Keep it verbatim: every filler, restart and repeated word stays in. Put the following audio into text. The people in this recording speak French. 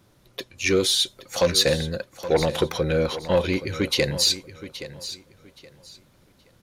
Jos Fronsen pour l'entrepreneur Henri Rutiens.